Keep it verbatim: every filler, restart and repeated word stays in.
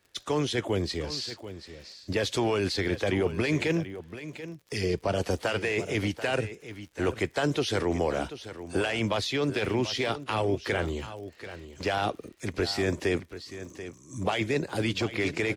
Consecuencias. Ya estuvo el secretario Blinken eh, para tratar de evitar lo que tanto se rumora, la invasión de Rusia a Ucrania. Ya el presidente Biden ha dicho que él cree